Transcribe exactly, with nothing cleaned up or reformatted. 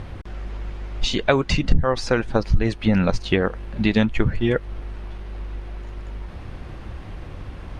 She outed herself as lesbian last year, didn't you hear?